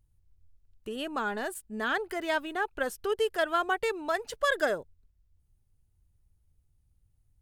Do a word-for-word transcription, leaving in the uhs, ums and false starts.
તે માણસ સ્નાન કર્યા વિના પ્રસ્તુતિ કરવા માટે મંચ પર ગયો.